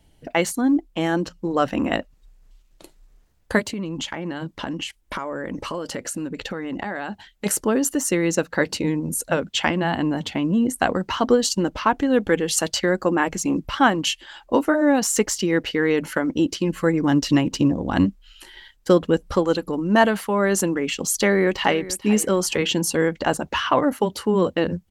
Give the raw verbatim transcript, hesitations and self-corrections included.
Iceland and loving it. Cartooning China, Punch, Power, and Politics in the Victorian Era explores the series of cartoons of China and the Chinese that were published in the popular British satirical magazine Punch over a sixty-year period from eighteen forty-one to nineteen oh one. Filled with political metaphors and racial stereotypes, stereotypes, these illustrations served as a powerful tool in